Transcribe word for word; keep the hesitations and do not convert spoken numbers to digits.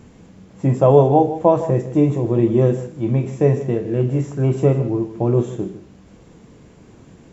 Since our workforce has changed over the years it makes sense that legislation would follow suit